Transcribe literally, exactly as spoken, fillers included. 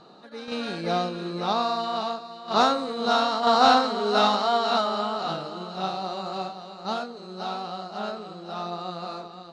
Allah, Allah, Allah, Allah.